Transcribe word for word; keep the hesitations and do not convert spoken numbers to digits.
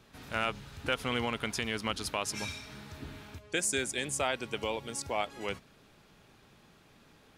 And I definitely want to continue as much as possible. This is Inside the Development Squad with